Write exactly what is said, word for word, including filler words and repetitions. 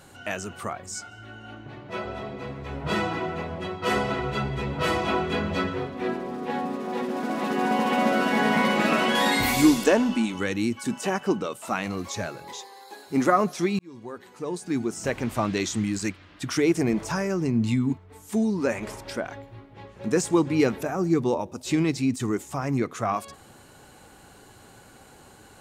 as a price. You'll then be ready to tackle the final challenge. In round three, you'll work closely with Second Foundation Music to create an entirely new, full-length track. This will be a valuable opportunity to refine your craft